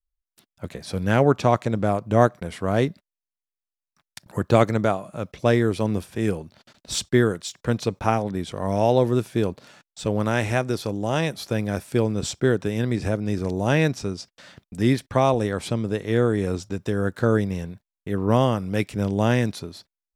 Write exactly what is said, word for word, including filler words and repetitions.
Okay, so now we're talking about darkness, right? We're talking about uh, players on the field. Spirits, principalities are all over the field. So when I have this alliance thing, I feel in the spirit, the enemy's having these alliances. These probably are some of the areas that they're occurring in. Iran making alliances.